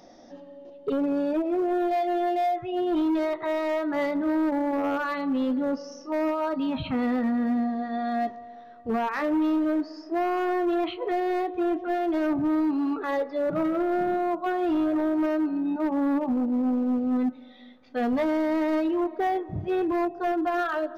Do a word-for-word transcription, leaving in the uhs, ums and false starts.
Innalladzina amanu wa amilus solihat wa amilus solihati falahum ajrun ghairu mamnun fama yukazzibuka ba'd